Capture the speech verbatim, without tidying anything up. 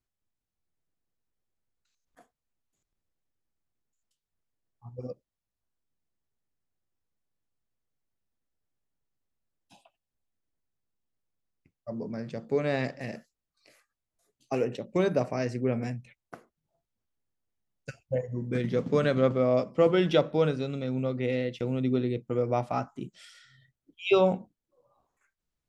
Vabbè, ma il Giappone è... Allora, il Giappone è da fare sicuramente. Eh, vabbè, il Giappone è proprio, proprio il Giappone, secondo me, è uno che c'è uno di quelli che proprio va fatti. Io